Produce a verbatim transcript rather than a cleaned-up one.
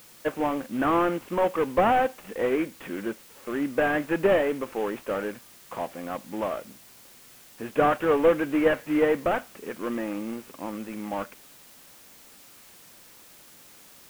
lifelong non-smoker, but ate two to three bags a day before he started coughing up blood. His doctor alerted the F D A, but it remains on the market.